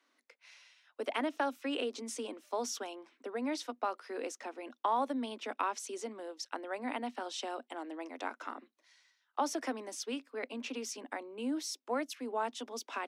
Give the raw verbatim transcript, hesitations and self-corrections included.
With N F L free agency in full swing, the Ringers football crew is covering all the major off-season moves on the Ringer N F L show and on the ringer dot com. Also coming this week, we're introducing our new Sports Rewatchables podcast.